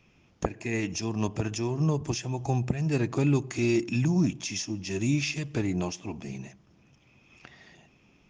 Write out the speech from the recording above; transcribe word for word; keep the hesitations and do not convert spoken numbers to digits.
Perché giorno per giorno possiamo comprendere quello che Lui ci suggerisce per il nostro bene.